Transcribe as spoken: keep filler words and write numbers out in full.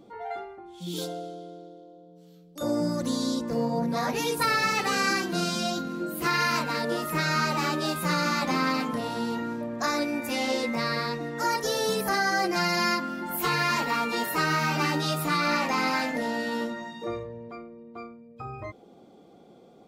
우리도 너를 사랑해 사랑해 사랑해 사랑해 언제나 어디서나 사랑해 사랑해 사랑해